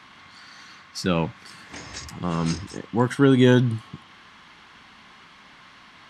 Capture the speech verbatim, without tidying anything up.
So um, it works really good.